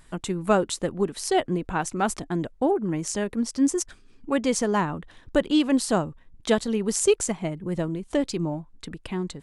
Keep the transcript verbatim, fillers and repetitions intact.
or two votes that would have certainly passed muster under ordinary circumstances were disallowed, but even so, Jutterly was six ahead with only thirty more to be counted.